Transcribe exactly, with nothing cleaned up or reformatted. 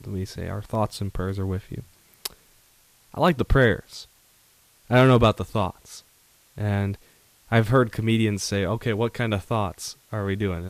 we say our thoughts and prayers are with you. I like the prayers. I don't know about the thoughts. And I've heard comedians say, okay, what kind of thoughts are we doing?